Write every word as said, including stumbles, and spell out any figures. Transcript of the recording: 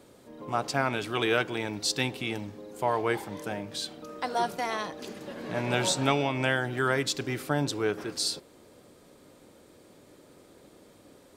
My town is really ugly and stinky and far away from things. I love that. And there's no one there your age to be friends with. It's